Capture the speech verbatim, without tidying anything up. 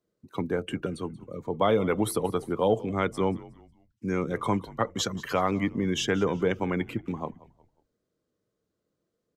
Kommt der Typ dann so, äh, vorbei und er wusste auch, dass wir rauchen halt so. Ne, er kommt, packt mich am Kragen, gibt mir 'ne Schelle und will einfach meine Kippen haben.